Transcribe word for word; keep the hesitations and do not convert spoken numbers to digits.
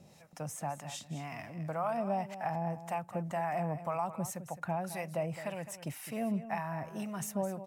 to sadašnje brojeve, a, tako da evo polako se pokazuje da i hrvatski film a, ima svoju